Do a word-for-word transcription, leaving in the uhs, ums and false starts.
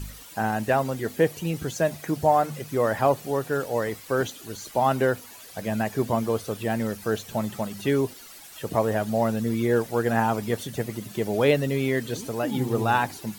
Uh, download your fifteen percent coupon if you're a health worker or a first responder. Again, that coupon goes till January first, twenty twenty-two. She'll probably have more in the new year. We're going to have a gift certificate to give away in the new year just to let you relax from